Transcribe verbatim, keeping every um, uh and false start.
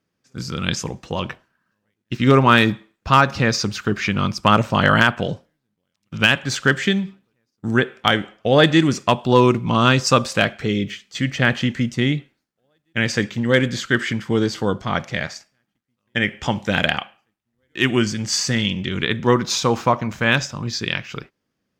This is a nice little plug. If you go to my podcast subscription on Spotify or Apple, that description, I all I did was upload my Substack page to ChatGPT, and I said, can you write a description for this for a podcast? And it pumped that out. It was insane, dude. It wrote it so fucking fast. Let me see, actually.